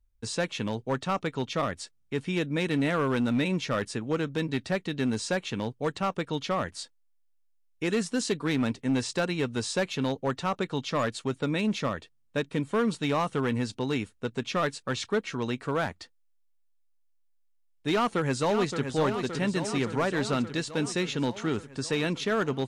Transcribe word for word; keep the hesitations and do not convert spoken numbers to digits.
the sectional or topical charts. If he had made an error in the main charts, it would have been detected in the sectional or topical charts. It is this agreement in the study of the sectional or topical charts with the main chart that confirms the author in his belief that the charts are scripturally correct. The author has always deplored the tendency of writers on dispensational truth to say uncharitable